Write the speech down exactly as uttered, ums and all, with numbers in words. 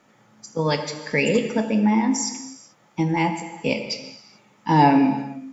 Select Create Clipping Mask, and that's it. Um,